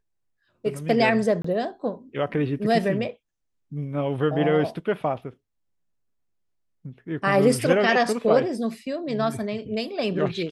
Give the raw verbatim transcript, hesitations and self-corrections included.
O Expelliarmus é branco? Eu acredito Não que é sim. vermelho? Não, o vermelho oh. é o estupefato. Ah, eles trocaram as cores faz. no filme? Nossa, nem, nem lembro eu disso.